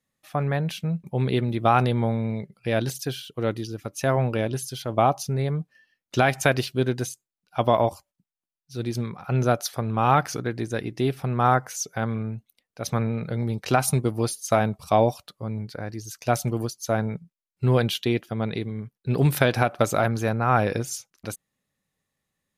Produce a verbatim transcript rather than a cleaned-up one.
von Menschen, um eben die Wahrnehmung realistisch oder diese Verzerrung realistischer wahrzunehmen. Gleichzeitig würde das aber auch so diesem Ansatz von Marx oder dieser Idee von Marx, ähm, dass man irgendwie ein Klassenbewusstsein braucht und äh, dieses Klassenbewusstsein nur entsteht, wenn man eben ein Umfeld hat, was einem sehr nahe ist. Das